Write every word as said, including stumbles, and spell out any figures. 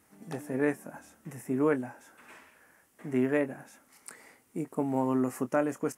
de cerezas, de ciruelas, de higueras. Y como los frutales cuestan